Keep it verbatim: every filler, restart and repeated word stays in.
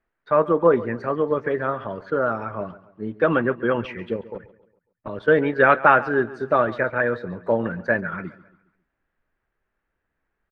操作过以前操作过非常好色啊哈，你根本就不用学就会，哦，所以你只要大致知道一下它有什么功能在哪里。